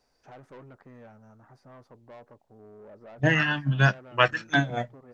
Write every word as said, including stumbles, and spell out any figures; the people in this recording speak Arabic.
مش عارف اقول لك ايه، يعني انا حاسس ان انا صدعتك لا وازعجتك يا عم، لا. وبعدين شويه.